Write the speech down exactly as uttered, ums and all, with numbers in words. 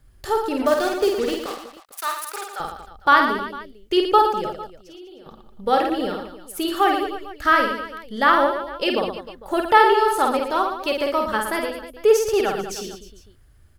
Myth କିମ୍ବଦନ୍ତୀଗୁଡ଼ିକ ସଂସ୍କୃତ, ପାଲି, ତିବ୍ବତୀୟ, ଚୀନୀୟ, ବର୍ମୀୟ, ସିଂହଳୀ, ଥାଇ, Lao ଏବଂ ଖୋଟାଲୀୟ ସମେତ କେତେକ ଭାଷାରେ ତିଷ୍ଠି ରହିଛି।